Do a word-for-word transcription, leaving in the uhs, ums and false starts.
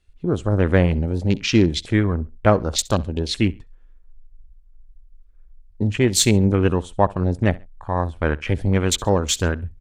He was rather vain of his neat shoes, too, and doubtless stunted his feet. And she had seen the little spot on his neck caused by the chafing of his collar stud.